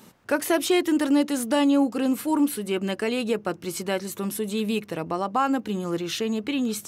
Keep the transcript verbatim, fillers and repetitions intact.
Как сообщает интернет-издание «Укринформ», судебная коллегия под председательством судьи Виктора Балабана приняла решение перенести